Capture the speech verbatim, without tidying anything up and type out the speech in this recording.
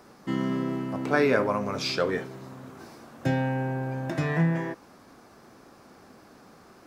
I'll play you what I'm going to show you.